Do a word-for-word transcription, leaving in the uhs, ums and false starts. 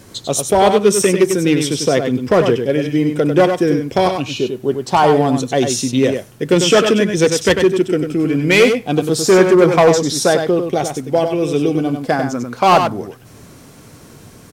as part of the Singets and Nevis Recycling Project that is being conducted in partnership with Taiwan's I C D F. The construction is expected to conclude in May, and the facility will house recycled plastic bottles, aluminum cans, and cardboard.